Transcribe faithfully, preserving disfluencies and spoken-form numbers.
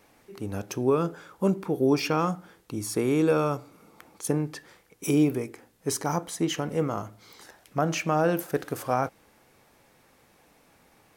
Die Natur und Purusha, die Seele, sind ewig. Es gab sie schon immer. Manchmal wird gefragt,